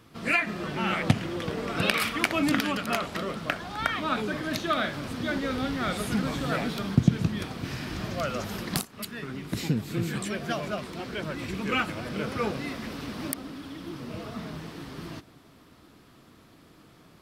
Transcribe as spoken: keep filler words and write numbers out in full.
Ёбаный рот, хорош, Макс, сокращай. Тебя не нагоняют, а сокращай. шесть метров. Давай, да. Взял, взял. Напрягай.